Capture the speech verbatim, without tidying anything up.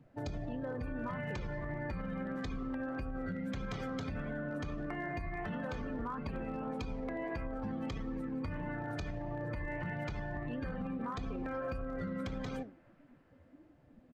E-learning marketing. E-learning marketing. E-learning marketing.